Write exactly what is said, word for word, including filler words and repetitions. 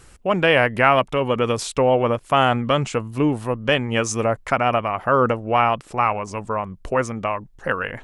One day I galloped over to the store with a fine bunch of blue verbenias that are cut out of a herd of wild flowers over on Poison Dog Prairie.